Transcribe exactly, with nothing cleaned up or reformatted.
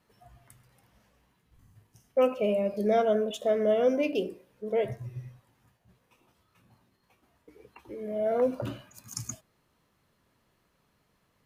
Okay, I do not understand my own digging. Great. Now